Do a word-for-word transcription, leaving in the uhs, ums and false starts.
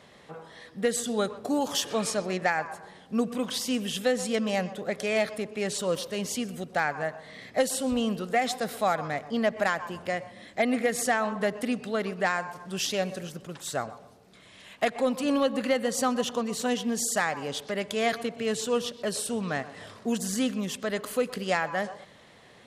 da sua corresponsabilidade no progressivo esvaziamento a que a R T P Açores tem sido votada, assumindo desta forma e na prática a negação da tripolaridade dos centros de produção. A contínua degradação das condições necessárias para que a R T P Açores assuma os desígnios para que foi criada